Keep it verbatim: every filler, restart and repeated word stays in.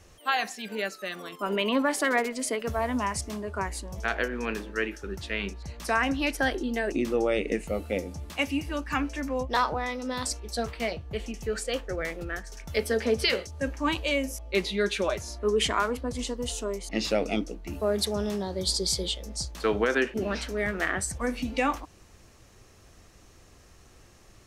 Hi, F C P S family. While many of us are ready to say goodbye to masks in the classroom, not everyone is ready for the change. So I'm here to let you know either way, it's okay. If you feel comfortable not wearing a mask, it's okay. If you feel safer wearing a mask, it's okay too. The point is, it's your choice. But we should all respect each other's choice and show empathy towards one another's decisions. So whether you want to wear a mask or if you don't,